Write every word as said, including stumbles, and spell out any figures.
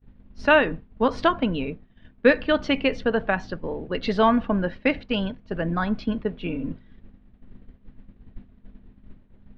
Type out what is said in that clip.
So, what's stopping you? Book your tickets for the festival, which is on from the fifteenth to the nineteenth of June.